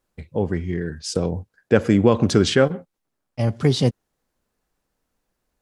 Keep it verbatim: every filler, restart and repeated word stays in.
over here. So definitely welcome to the show. I appreciate it.